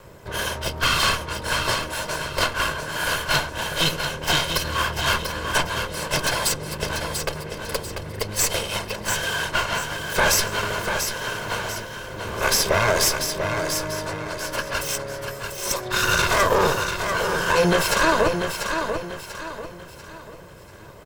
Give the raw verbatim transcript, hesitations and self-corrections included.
Eine Frau, eine Frau, eine Frau.